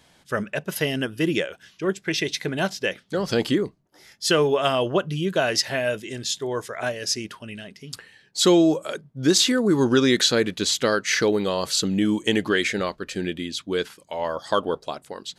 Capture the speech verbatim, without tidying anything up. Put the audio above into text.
from Epiphan Video. George, appreciate you coming out today. No, thank you. So uh, what do you guys have in store for I S E twenty nineteen? So uh, this year we were really excited to start showing off some new integration opportunities with our hardware platforms.